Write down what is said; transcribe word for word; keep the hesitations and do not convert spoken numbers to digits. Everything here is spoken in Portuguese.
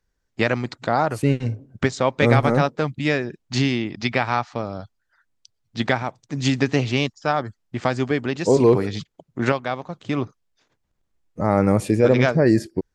e era muito caro, Sim. o pessoal pegava aquela Aham. tampinha de, de garrafa, de garrafa de detergente, sabe? E fazia o Beyblade Ô, assim, pô. E louco. a gente jogava com aquilo, Ah, não, vocês tá eram muito ligado? raiz, pô.